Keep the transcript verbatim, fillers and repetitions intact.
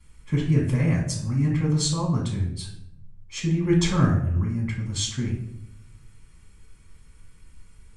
Should he advance and re-enter the solitudes? Should he return and re-enter the street?